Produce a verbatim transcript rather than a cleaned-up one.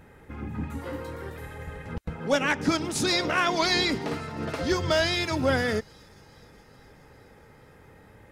When I couldn't see my way, you made a way.